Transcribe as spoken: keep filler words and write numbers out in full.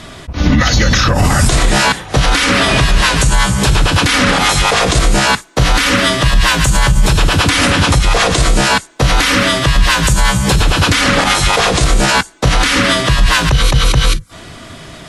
Megatron.